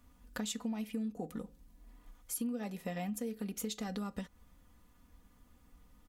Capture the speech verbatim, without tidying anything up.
ca și cum ai fi un cuplu. Singura diferență e că lipsește a doua persoană.